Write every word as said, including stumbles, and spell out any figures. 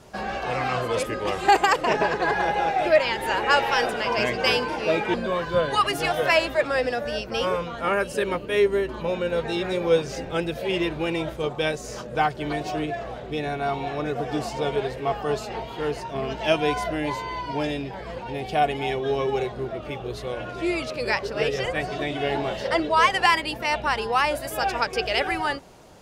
I don't know who those people are. Good answer. Have fun tonight, Tyson. Thank you. Thank you. Doing good. What was your favorite moment of the evening? Um, I would have to say my favorite moment of the evening was Undefeated winning for Best Documentary. Being that I'm one of the producers of it, it's my first first um, ever experience winning an Academy Award with a group of people. So huge congratulations. Yeah, yeah, thank you. Thank you very much. And why the Vanity Fair party? Why is this such a hot ticket? Everyone